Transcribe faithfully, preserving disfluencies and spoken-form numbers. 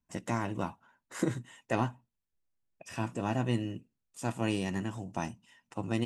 จะกล้าหรือเปล่าแต่ว่าครับแต่ว่าถ้าเป็นซาฟารีอันนั้นนะคงไปผมไปใน